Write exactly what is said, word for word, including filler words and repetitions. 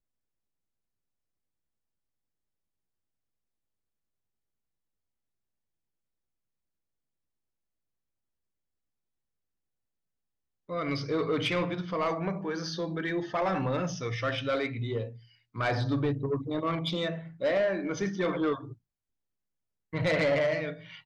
Pô, não sei, eu, eu tinha ouvido falar alguma coisa sobre o Fala Mansa, o Shot da Alegria, mas o do Beethoven eu não tinha. É, não sei se você já ouviu. É,